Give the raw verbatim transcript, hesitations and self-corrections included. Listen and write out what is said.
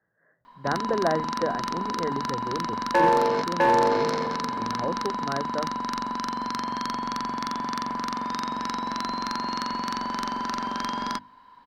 Dann beleidigte ein unehelicher Sohn des Königs den Haushofmeister